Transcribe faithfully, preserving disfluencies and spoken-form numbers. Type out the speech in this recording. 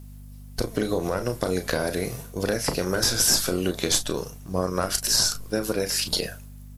Το πληγωμένο παλικάρι βρέθηκε μέσα στις φελούκες του, μα ο ναύτης δε βρέθηκε.